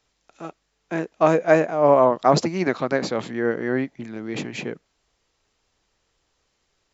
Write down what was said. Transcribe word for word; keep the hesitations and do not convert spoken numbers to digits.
uh, I I I oh, I was thinking in the context of you're you're in a relationship.